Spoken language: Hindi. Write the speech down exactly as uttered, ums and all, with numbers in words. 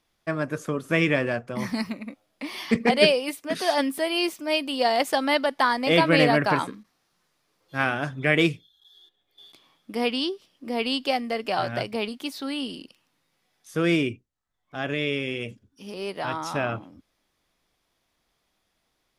मैं तो सोचता ही रह जाता हूँ। अरे इसमें तो आंसर ही इसमें ही दिया है, समय बताने का एक मिनट एक मेरा मिनट फिर से। काम। हाँ, घड़ी। घड़ी? घड़ी के अंदर क्या होता है? हाँ, घड़ी की सुई। सुई। अरे। हे अच्छा। राम।